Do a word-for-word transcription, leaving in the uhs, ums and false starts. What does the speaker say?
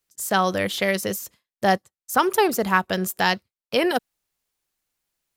sell their shares is that sometimes it happens that in a